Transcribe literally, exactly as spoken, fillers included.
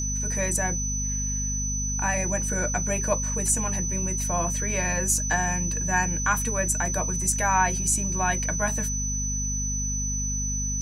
because I I went through a breakup with someone I'd been with for three years, and then afterwards I got with this guy who seemed like a breath of